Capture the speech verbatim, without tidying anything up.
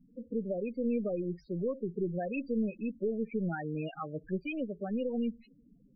предварительные бои в субботу, предварительные и полуфинальные, а в воскресенье запланированы